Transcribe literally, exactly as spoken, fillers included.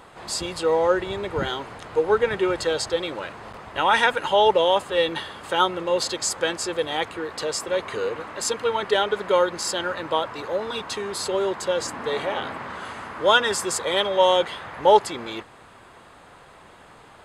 Seeds are already in the ground, but we're going to do a test anyway. Now, I haven't hauled off and found the most expensive and accurate test that I could. I simply went down to the garden center and bought the only two soil tests that they have. One is this analog multimeter.